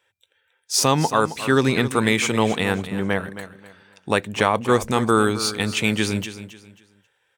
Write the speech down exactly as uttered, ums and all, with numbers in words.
Some are purely informational and numeric, like job growth numbers and changes in